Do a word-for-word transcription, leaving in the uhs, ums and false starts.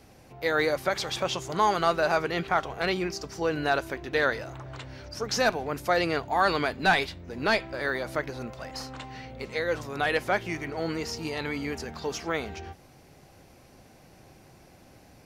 Area effects are special phenomena that have an impact on any units deployed in that affected area. For example, when fighting in Arnhem at night, the night area effect is in place. In areas with a night effect, you can only see enemy units at close range.